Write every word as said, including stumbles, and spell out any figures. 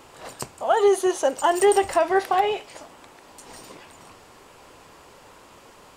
What is this, an under the cover fight?